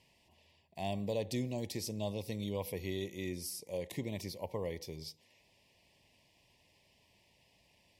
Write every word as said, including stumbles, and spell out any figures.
Um, but I do notice another thing you offer here is uh, Kubernetes operators.